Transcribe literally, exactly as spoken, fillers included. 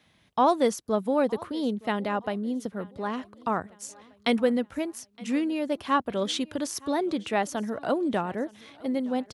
All this Blauvor the queen found out by means of her black arts, and when the prince drew near the capital, she put a splendid dress on her own daughter and then went